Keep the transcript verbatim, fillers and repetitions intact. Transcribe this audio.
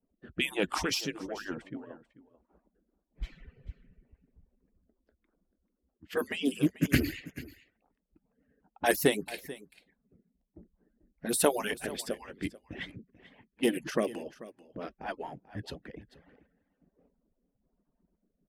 being a Christian warrior, if you will. For me, I think, I think, I just don't want to, I just don't want to be, get in trouble, but I won't. It's okay.